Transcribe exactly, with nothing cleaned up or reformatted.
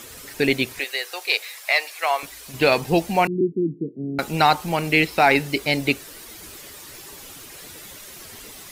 actually decreases. Okay, and from the Bhuk Mandir to uh, Nath Mandir size and